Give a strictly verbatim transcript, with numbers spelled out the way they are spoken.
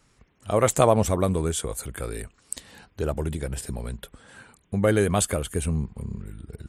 Ahora estábamos hablando de eso, acerca de, de la política en este momento. Un baile de máscaras, que es un, un, el,